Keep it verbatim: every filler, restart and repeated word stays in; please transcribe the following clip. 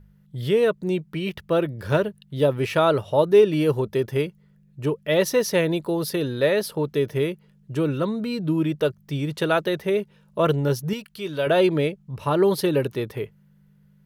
ये अपनी पीठ पर घर या विशाल हौदे लिए होते थे, जो ऐसे सैनिकों से लैस होते थे जो लंबी दूरी तक तीर चलाते थे और नज़दीक की लड़ाई में भालों से लड़ते थे।